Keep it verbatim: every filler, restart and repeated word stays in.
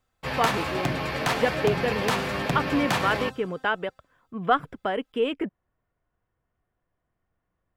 جب بیکر نے اپنے وعدے کے مطابق وقت پر کیک